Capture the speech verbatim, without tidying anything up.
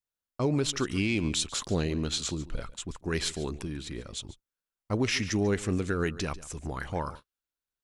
"Oh, Mister Eames," exclaimed Missus Lupex with graceful enthusiasm, "I wish you joy from the very depth of my heart.